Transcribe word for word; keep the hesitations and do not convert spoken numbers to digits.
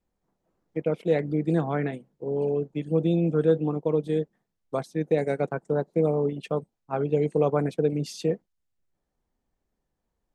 এটা আসলে এক দুই দিনে হয় নাই। ও দীর্ঘদিন ধরে মনে করো যে ভার্সিটিতে একা একা থাকতে থাকতে বা ওই সব হাবি জাবি পোলাপানের সাথে মিশছে।